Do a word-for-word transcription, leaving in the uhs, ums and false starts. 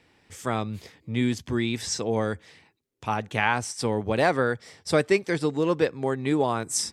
from news briefs or podcasts or whatever. So I think there's a little bit more nuance